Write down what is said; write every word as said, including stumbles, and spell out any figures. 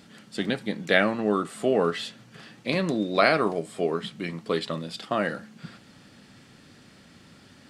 significant downward force and lateral force being placed on this tire.